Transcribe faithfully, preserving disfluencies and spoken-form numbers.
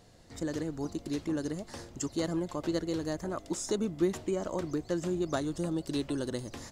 अच्छे लग रहे हैं, बहुत ही क्रिएटिव लग रहे हैं, जो कि यार हमने कॉपी करके लगाया था ना, उससे भी बेस्ट यार और बेटर जो ये बायो जो है हमें क्रिएटिव लग रहे हैं।